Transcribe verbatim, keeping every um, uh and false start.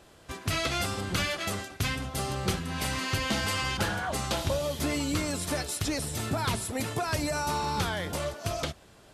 All the years that's just passed me by.